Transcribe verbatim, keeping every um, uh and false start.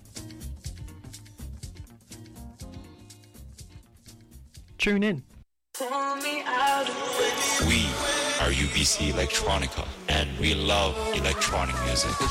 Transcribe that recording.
Tune in. We are U B C Electronica, and we love electronic music.